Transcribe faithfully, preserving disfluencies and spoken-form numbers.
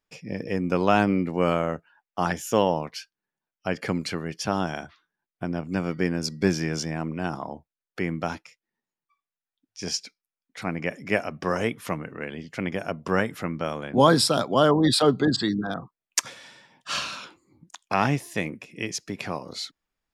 in the land where I thought I'd come to retire, and I've never been as busy as I am now, being back, just trying to get, get a break from it, really, trying to get a break from Berlin. Why is that? Why are we so busy now? I think it's because